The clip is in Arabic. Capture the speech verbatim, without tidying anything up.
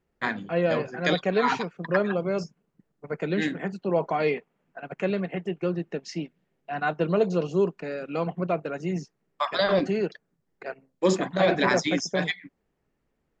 يعني ايوه لو ايوه، انا ما بتتكلم بتكلمش على. في ابراهيم الابيض، ما بتكلمش في امم. حته الواقعيه، انا بتكلم من حته جوده التمثيل. يعني عبد الملك زرزور ك- اللي هو محمود عبد العزيز كان فاهم. خطير، كان بص، كان محمود عبد مرعب كده في حته العزيز تانيه. فاهم.